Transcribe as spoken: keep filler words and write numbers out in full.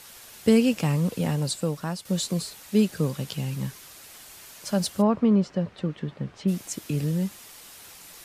Begge gange i Anders Fogh Rasmussens V K-regeringer. Transportminister to tusind og ti til elleve.